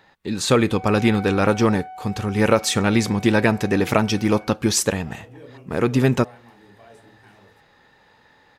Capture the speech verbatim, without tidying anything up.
il solito paladino della ragione contro l'irrazionalismo dilagante delle frange di lotta più estreme, ma ero diventato